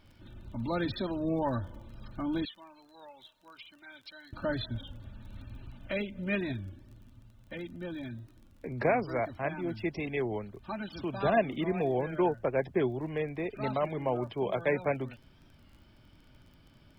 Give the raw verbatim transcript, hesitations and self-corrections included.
A bloody civil war unleashed one of the world's worst humanitarian crises. Eight million, eight million. Gaza andiyo chete ine hondo. Sudan iri muhondo pakati pehurumende nemamwe mauto akaipanduka.